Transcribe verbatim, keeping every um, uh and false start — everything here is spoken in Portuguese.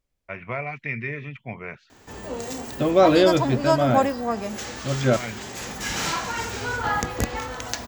Mas vai lá atender e a gente conversa. Então valeu, meu filho. Até 이거, 이거는 mais. 버리고 가게. Tchau, tchau. Mas